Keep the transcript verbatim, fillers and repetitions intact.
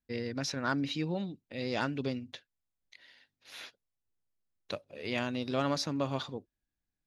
إيه، مثلا عمي فيهم إيه، عنده بنت. ف- ط- يعني لو انا مثلا بقى هخرج